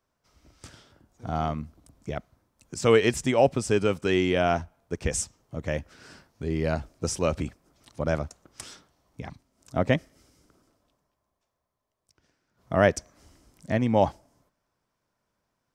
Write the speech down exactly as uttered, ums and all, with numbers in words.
Um, yeah. So it's the opposite of the uh, the kiss. Okay. The uh, the Slurpee, whatever. Yeah. Okay. All right. Any more?